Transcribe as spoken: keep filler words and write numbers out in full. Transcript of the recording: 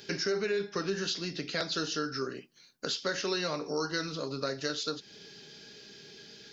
contributed prodigiously to cancer surgery, especially on organs of the digestive system.